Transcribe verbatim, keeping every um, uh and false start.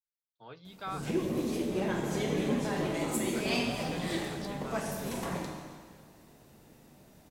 我依家係